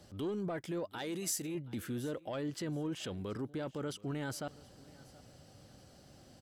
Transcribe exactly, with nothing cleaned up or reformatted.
दोन बाटल्यो iris reed diffuser ऑयलचें मोल शंबर रुपयां परस उणें आसा?